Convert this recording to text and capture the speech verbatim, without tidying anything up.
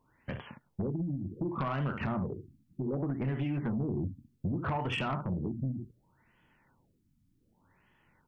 Whether you true crime or comedy, celebrity interviews or news, you call the shots on